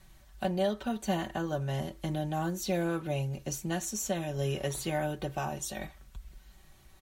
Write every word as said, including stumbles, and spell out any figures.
A nilpotent element in a non-zero ring is necessarily a zero divisor.